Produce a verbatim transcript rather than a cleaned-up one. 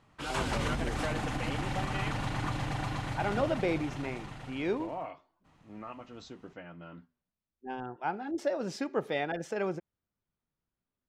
You're not going to credit the baby by name? I don't know the baby's name. Do you? Oh, not much of a super fan then. No, I'm not going to say I was a super fan. I just said it was